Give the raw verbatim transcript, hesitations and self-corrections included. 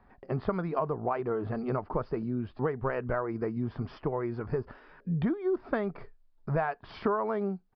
and some of the other writers, and, you know, of course, they used Ray Bradbury, they used some stories of his. Do you think that Serling